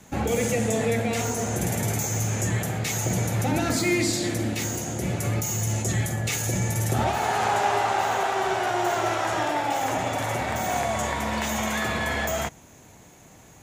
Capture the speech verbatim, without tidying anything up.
Dorike Dobreka, Tanasiš.